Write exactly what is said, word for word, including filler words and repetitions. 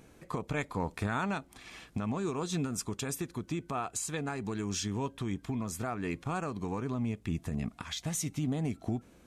Preko okeana, na moju rođendansku čestitku tipa sve najbolje u životu i puno zdravlja i para, odgovorila mi je pitanjem: a šta si ti meni kup?